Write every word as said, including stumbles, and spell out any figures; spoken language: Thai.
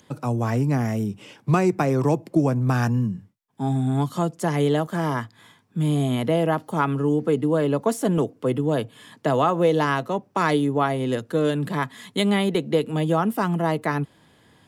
เอาไว้ไงไม่ไปรบกวนมันอ๋อเข้าใจแล้วค่ะแม่ได้รับความรู้ไปด้วยแล้วก็สนุกไปด้วยแต่ว่าเวลาก็ไปไวเหลือเกินค่ะยังไงเด็กๆมาย้อนฟังรายการ